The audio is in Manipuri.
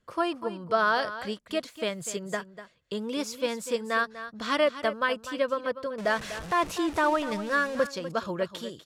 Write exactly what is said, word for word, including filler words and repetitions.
ꯑꯩꯈꯣꯏꯒꯨꯝꯕ ꯀ꯭ꯔꯤꯀꯦꯠ ꯐꯦꯟꯁꯤꯡꯗ ꯏꯪꯂꯤꯁ ꯐꯦꯟꯁꯤꯡꯅ ꯚꯥꯔꯠꯇ ꯃꯥꯏꯊꯤꯔꯕ ꯃꯇꯨꯡꯗ ꯇꯥꯊꯤ ꯇꯥꯑꯣꯏꯅ ꯉꯥꯡꯕ ꯆꯩꯕ ꯍꯧꯔꯛꯈꯤ ꯫